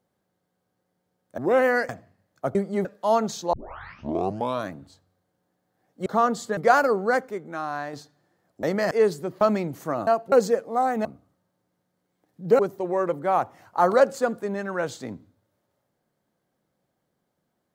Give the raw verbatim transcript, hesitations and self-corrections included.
Where you, you onslaught our minds. You constantly got to recognize, amen, is the coming from? Does it line up with the Word of God? I read something interesting.